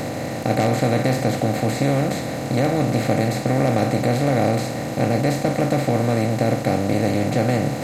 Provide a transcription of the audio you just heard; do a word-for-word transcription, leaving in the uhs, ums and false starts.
A causa d'aquestes confusions, hi ha hagut diferents problemàtiques legals en aquesta plataforma d'intercanvi d'allotjament.